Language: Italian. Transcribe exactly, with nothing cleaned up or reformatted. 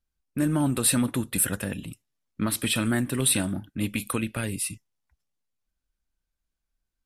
Nel mondo siamo tutti fratelli, ma specialmente lo siamo nei piccoli paesi.